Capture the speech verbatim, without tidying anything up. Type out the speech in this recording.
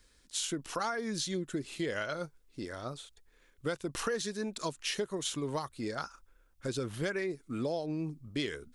"Surprise you to hear," he asked, "that the President of Czechoslovakia has a very long beard."